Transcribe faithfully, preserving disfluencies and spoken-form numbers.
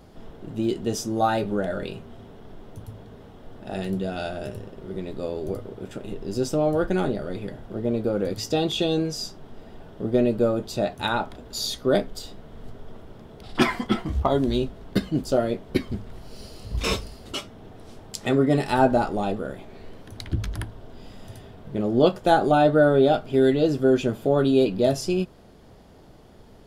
the this library. And uh, we're gonna go, which one, is this the one we're working on? Yeah, right here. We're gonna go to extensions. We're gonna go to app script. Pardon me, sorry. And we're gonna add that library. We're gonna look that library up. Here it is, version forty-eight Gessie.